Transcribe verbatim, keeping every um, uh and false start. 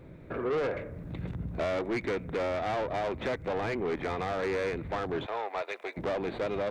Uh, we could, uh, I'll, I'll check the language on R E A and Farmers Home. I think we can probably set it up